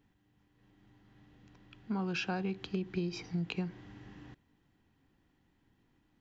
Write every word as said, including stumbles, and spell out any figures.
малышарики песенки